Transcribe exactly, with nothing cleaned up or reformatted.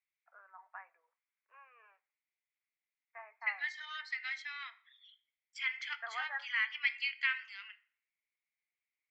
เออลองไปดูอืมใช่ใช่ฉันก็ชอบฉันก็ชอบฉันชอบชอบกีฬาที่มันยืดกล้ามเนื้อมัน